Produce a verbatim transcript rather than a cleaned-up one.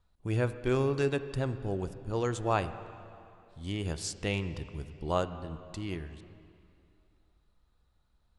We have builded a temple with pillars white, ye have stained it with blood and tears.